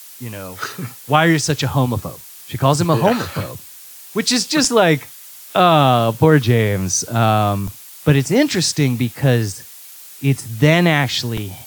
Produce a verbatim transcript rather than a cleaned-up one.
you know, why are you such a homophobe? She calls him a yeah. homophobe, which is just like, oh, poor James. Um, but it's interesting because it's then actually